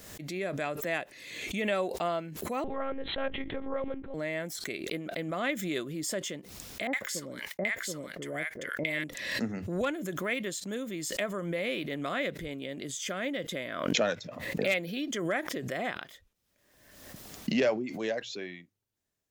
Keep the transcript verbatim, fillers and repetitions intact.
idea about that. You know, um, while we're on the subject of Roman Polanski, in in my view, he's such an excellent, excellent director. And mm-hmm. one of the greatest movies ever made, in my opinion, is Chinatown. Chinatown. Yeah. And he directed that. Yeah, we, we actually